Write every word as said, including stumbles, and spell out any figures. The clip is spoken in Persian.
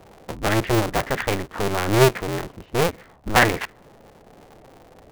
با اینکه مدت خیلی طولانی طول نکشید، ولی